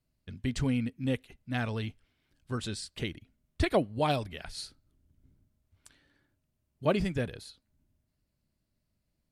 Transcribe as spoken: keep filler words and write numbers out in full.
and between Nick, Natalie versus Katie. Take a wild guess. Why do you think that is?